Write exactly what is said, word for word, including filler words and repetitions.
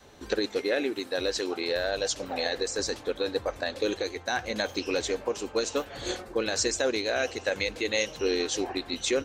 territorial y brindar la seguridad a las comunidades de este sector del departamento del Caquetá, en articulación, por supuesto, con la Sexta Brigada, que también tiene dentro de su jurisdicción